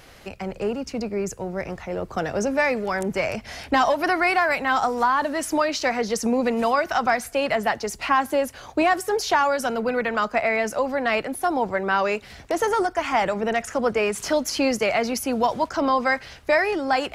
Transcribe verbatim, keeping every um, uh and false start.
And eighty-two degrees over in Kailo Kona. It was a very warm day. Now, over the radar right now, a lot of this moisture has just moved north of our state as that just passes. We have some showers on the Windward and Mauka areas overnight and some over in Maui. This is a look ahead over the next couple of days till Tuesday as you see what will come over. Very light